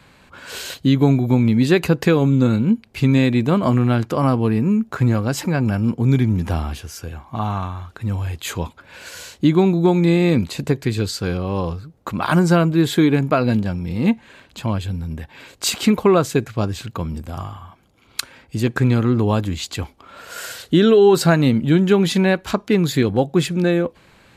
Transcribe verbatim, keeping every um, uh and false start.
이공구공님, 이제 곁에 없는 비 내리던 어느 날 떠나버린 그녀가 생각나는 오늘입니다 하셨어요. 아, 그녀와의 추억. 이공구공님 채택되셨어요. 그 많은 사람들이 수요일엔 빨간 장미 청하셨는데 치킨 콜라 세트 받으실 겁니다. 이제 그녀를 놓아주시죠. 일오사님, 윤종신의 팥빙수요. 먹고 싶네요.